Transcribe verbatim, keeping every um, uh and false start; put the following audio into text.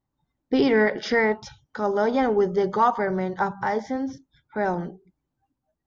Peter shared colonial with the government of Ancient Realm.